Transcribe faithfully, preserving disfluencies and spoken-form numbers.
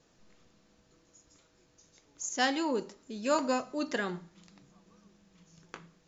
салют йога утром